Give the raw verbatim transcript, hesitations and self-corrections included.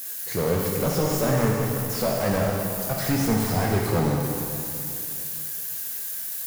läuft. Lass uns daher zu einer abschließenden Frage kommen.